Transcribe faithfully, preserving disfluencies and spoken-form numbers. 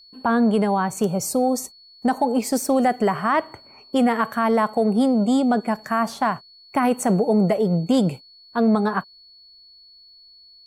pang ginawa si Jesus na kung isusulat lahat, inaakala kong hindi magkakasya kahit sa buong daigdig ang mga